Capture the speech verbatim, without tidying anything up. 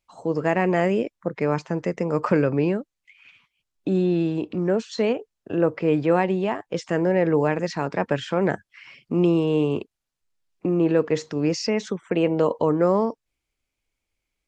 juzgar a nadie, porque bastante tengo con lo mío, y no sé lo que yo haría estando en el lugar de esa otra persona, ni, ni lo que estuviese sufriendo o no,